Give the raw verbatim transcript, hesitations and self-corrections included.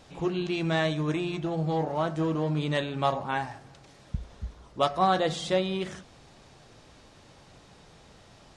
كل ما يريده الرجل من المرأة. وقال الشيخ